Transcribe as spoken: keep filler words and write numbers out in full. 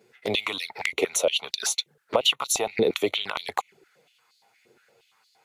in den Gelenken gekennzeichnet ist. Manche Patienten entwickeln eine